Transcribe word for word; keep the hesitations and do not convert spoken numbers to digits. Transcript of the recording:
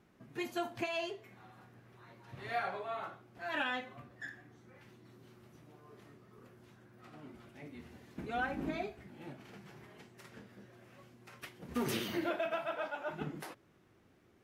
Piece of cake? Yeah, hold on. Alright. Mm, thank you. You like cake? Yeah.